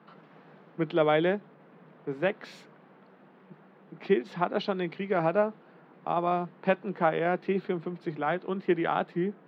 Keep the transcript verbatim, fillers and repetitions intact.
Mittlerweile sechs Kills hat er schon, den Krieger hat er, aber Patton K R, T vierundfünfzig Lite und hier die Arti